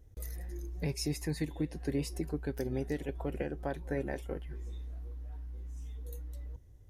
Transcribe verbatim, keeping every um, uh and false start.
Existe un circuito turístico que permite recorrer parte del arroyo.